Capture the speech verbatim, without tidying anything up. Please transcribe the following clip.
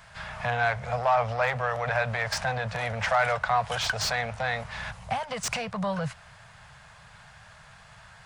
And a, a lot of labor would have to be extended to even try to accomplish the same thing. And it's capable of